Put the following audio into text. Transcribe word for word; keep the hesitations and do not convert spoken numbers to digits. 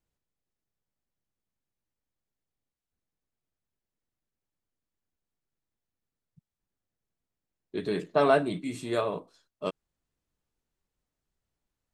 对对，当然你必须要